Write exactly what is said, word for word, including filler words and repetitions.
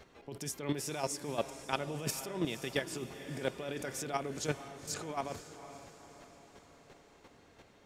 Pod ty stromy se dá schovat. A nebo ve stromě, teď jak jsou grapplery, tak se dá dobře schovávat